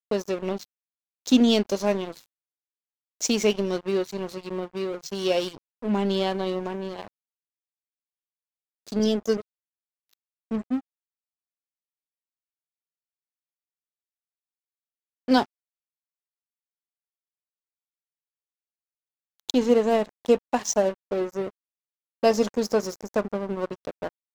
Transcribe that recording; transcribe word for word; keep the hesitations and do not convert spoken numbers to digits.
pues de unos quinientos años, si seguimos vivos, si no seguimos vivos, si hay humanidad, no hay humanidad. quinientos. Uh-huh. No, quisiera saber qué pasa después de las circunstancias que están pasando ahorita acá.